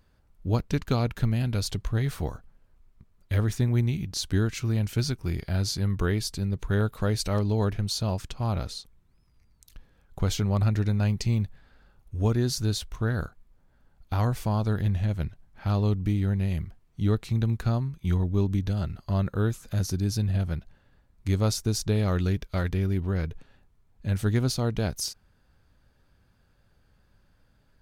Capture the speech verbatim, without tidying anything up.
What did God command us to pray for? Everything we need, spiritually and physically, as embraced in the prayer Christ our Lord himself taught us. Question one hundred nineteen. What is this prayer? Our Father in heaven, hallowed be your name. Your kingdom come, your will be done, on earth as it is in heaven. Give us this day our late our daily bread, and forgive us our debts,